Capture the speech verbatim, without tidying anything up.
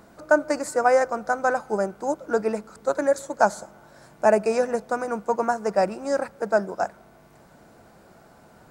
Es importante que se vaya contando a la juventud lo que les costó tener su casa, para que ellos les tomen un poco más de cariño y respeto al lugar.